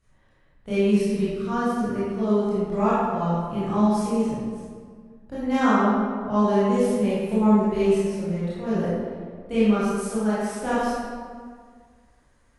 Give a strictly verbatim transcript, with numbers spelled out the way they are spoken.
They used to be constantly clothed in broadcloth in all seasons. But now, although this may form the basis of their toilet, they must select stuffs